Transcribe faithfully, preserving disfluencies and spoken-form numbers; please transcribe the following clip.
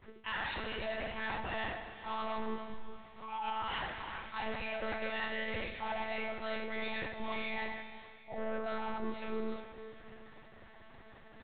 actually didn't have it. Um, uh, I think it recommended trying to like bring it to me or um, to